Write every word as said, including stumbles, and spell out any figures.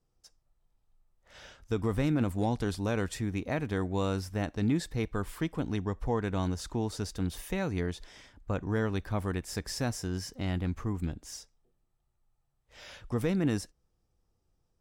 The gravamen of Walter's letter to the editor was that the newspaper frequently reported on the school system's failures, but rarely covered its successes and improvements. Gravamen is